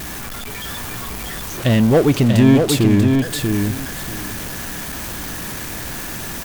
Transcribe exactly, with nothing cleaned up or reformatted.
And what we can, do, what we to, can do to